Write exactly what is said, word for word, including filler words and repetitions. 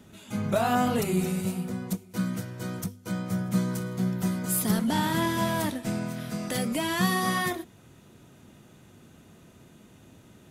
Bali. Sabar, tegar.